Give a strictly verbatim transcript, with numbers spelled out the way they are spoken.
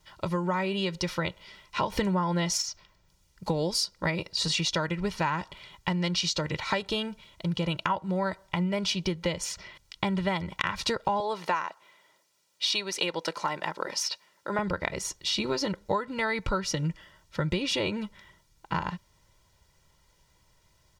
a variety of different health and wellness goals, right? So she started with that, and then she started hiking and getting out more, and then she did this. And then after all of that, she was able to climb Everest. Remember, guys, she was an ordinary person from Beijing, uh,